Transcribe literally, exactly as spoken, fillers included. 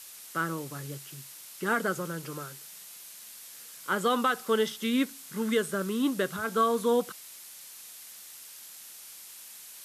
برابر یکی گرد از آن انجمن. از آن بدکنش دیو روی زمین بپرداز و